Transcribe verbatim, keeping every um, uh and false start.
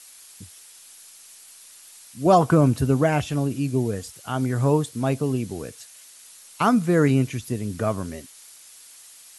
Welcome to The Rational Egoist. I'm your host, Michael Leibowitz. I'm very interested in government.